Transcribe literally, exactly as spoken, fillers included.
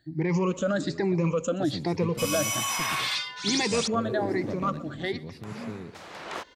revoluționa sistemul de învățământ și toate lucrurile astea. Imediat oamenii au reacționat cu hate